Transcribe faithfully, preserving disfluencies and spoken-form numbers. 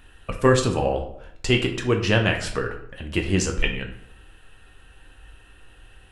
But first of all, take it to a gem expert and get his opinion.